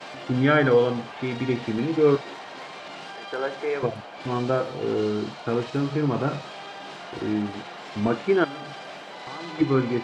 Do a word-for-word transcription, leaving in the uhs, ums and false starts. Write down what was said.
kimya ile olan bir birikimini gördüm. Mesela şeye bak, şu anda e, çalıştığım firmada e, makinenin hangi bölgesi